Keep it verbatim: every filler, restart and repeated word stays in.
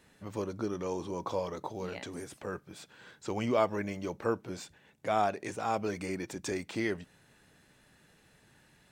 And for the good of those who are called according yes. to his purpose. So when you operate in your purpose, God is obligated to take care of you.